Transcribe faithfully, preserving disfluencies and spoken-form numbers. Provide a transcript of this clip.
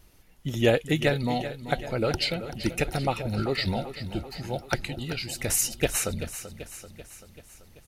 Il y a également Aqualodge, des catamarans logements de pouvant accueillir jusqu'à six personnes.